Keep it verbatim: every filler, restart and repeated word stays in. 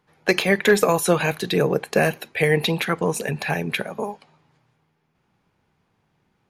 The characters also have to deal with death, parenting troubles, and time travel.